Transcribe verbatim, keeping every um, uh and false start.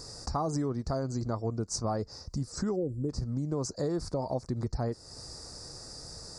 Tasio, die teilen sich nach Runde zwei die Führung mit minus elf, doch auf dem geteilten